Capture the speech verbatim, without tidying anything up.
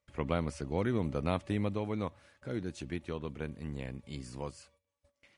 problema sa gorivom, da nafte ima dovoljno, kao i da će biti odobren njen izvoz.